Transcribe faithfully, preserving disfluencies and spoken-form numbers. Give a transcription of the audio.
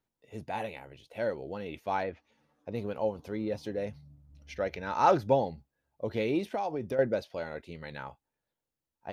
his batting average is terrible. one eighty-five. I think he went oh and three yesterday, striking out. Alex Bohm. Okay, he's probably third best player on our team right now. I,